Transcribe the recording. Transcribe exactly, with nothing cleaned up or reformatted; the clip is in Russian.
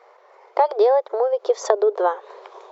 Как делать мувики в саду два.